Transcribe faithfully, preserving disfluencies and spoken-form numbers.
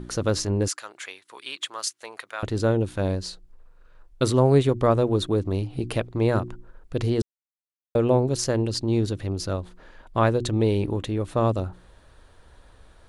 of us in this country, for each must think about his own affairs. As long as your brother was with me, he kept me up, but he is no longer send us news of himself, either to me or to your father.